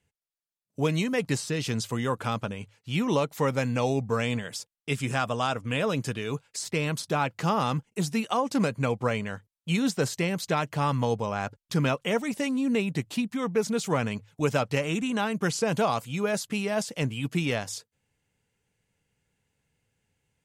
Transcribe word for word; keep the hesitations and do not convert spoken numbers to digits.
When you make decisions for your company, you look for the no-brainers. If you have a lot of mailing to do, Stamps dot com is the ultimate no-brainer. Use the Stamps dot com mobile app to mail everything you need to keep your business running with up to eighty-nine percent off U S P S and U P S.